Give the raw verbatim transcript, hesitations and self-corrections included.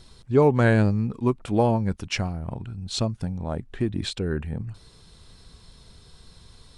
The old man looked long at the child, and something like pity stirred him.